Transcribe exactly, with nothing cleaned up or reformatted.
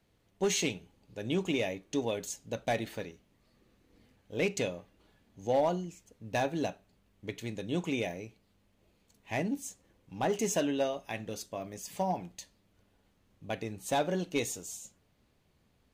pushing the nuclei towards the periphery. Later, walls develop between the nuclei, hence multicellular endosperm is formed. But in several cases,